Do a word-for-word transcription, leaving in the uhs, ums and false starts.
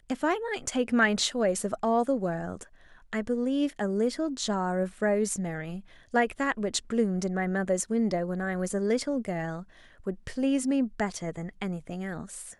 If I might take my choice of all the world, I believe a little jar of rosemary, like that which bloomed in my mother's window when I was a little girl, would please me better than anything else.